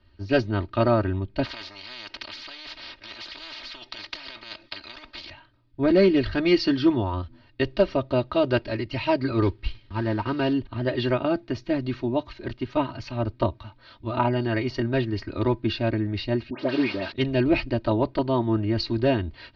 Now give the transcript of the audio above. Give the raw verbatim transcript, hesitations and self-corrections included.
عززنا القرار المتخذ نهاية الصيف لإصلاح سوق الكهرباء الأوروبية. وليل الخميس الجمعة اتفق قادة الاتحاد الأوروبي على العمل على إجراءات تستهدف وقف ارتفاع أسعار الطاقة. وأعلن رئيس المجلس الأوروبي شارل ميشيل في تغريدة إن الوحدة والتضامن يسودان